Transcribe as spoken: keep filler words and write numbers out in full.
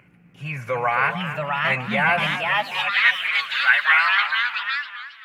He's the Rock. He's the Rock. And yes, and yes.